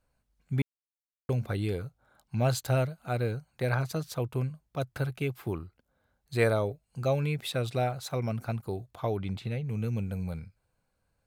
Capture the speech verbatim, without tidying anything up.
बिथांनाव दंफायो मझधार आरो देरहासाद सावथुन पत्थर के फूल, जेराव गावनि फिसाज्ला सलमान खानखौ फाव दिन्थिनाय नुनो मोनदोंमोन।